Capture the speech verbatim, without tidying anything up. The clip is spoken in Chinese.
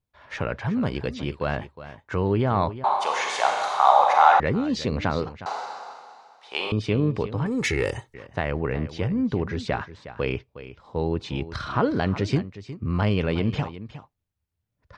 设了这么一个机关，主要就是想考察人性善恶。品行不端之人，在无人监督之下，会投起贪婪之心，昧了银票。